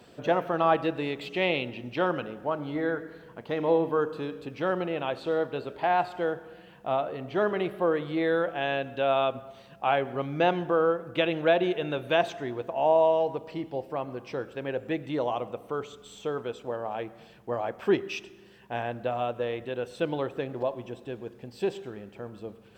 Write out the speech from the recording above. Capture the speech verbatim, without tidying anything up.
Jennifer and I did the exchange in Germany. One year I came over to, to Germany and I served as a pastor uh, in Germany for a year, and uh, I remember getting ready in the vestry with all the people from the church. They made a big deal out of the first service where I where I preached. And uh, they did a similar thing to what we just did with consistory in terms of